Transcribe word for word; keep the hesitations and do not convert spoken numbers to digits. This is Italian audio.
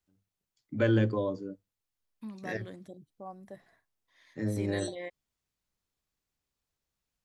belle cose. Mm, Eh, bello, interessante. Sì, eh, nelle